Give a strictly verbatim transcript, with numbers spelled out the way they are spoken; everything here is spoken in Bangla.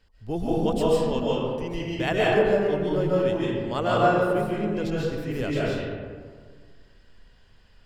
বহু বছর পর তিনি ব্যালেটে অভিনয় করে মালায়ালাম ফিল্ম ইন্ডাস্ট্রিতে ফিরে আসেন।